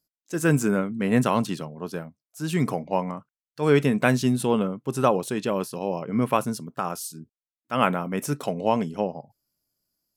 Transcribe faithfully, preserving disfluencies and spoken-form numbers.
这阵子呢，每天早上起床我都这样，资讯恐慌啊，都会有一点担心说呢，不知道我睡觉的时候啊有没有发生什么大事。当然啦、啊，每次恐慌以后、哦、